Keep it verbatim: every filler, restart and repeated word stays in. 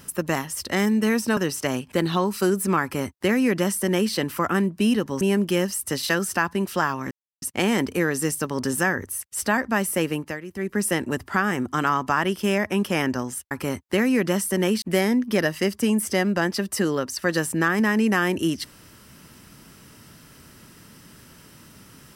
It's the best, and there's no Mother's Day than Whole Foods Market. They're your destination for unbeatable premium gifts to show-stopping flowers and irresistible desserts. Start by saving thirty-three percent with Prime on all body care and candles. Market. They're your destination. Then get a fifteen-stem bunch of tulips for just nine ninety-nine each.